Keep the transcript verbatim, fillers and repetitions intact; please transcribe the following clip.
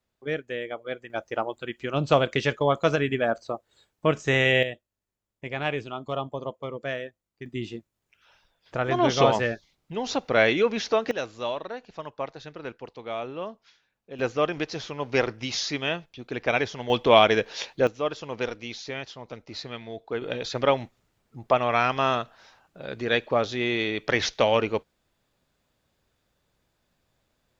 Verde, Capoverde mi attira molto di più. Non so perché cerco qualcosa di diverso. Forse le Canarie sono ancora un po' troppo europee? Che dici? Tra le Non lo due so, cose. non saprei. Io ho visto anche le Azzorre che fanno parte sempre del Portogallo e le Azzorre invece sono verdissime, più che le Canarie sono molto aride. Le Azzorre sono verdissime, ci sono tantissime mucche, eh, sembra un, un panorama eh, direi quasi preistorico.